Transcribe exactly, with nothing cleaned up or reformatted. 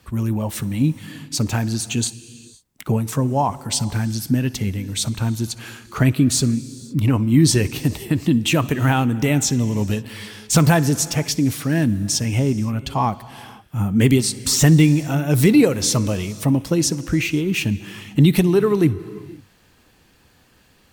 really well for me. Sometimes it's just going for a walk, or sometimes it's meditating, or sometimes it's cranking some, you know, music and, and, and jumping around and dancing a little bit. Sometimes it's texting a friend and saying, hey, do you want to talk? Uh, maybe it's sending a, a video to somebody from a place of appreciation. And you can literally